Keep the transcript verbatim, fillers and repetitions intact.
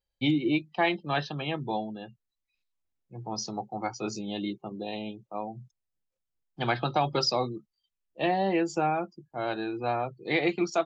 E, e cá entre nós também é bom, né? É bom ser uma conversazinha ali também, então. É mais quando tá um pessoal. É, exato, cara, exato. É, é aquilo que você tá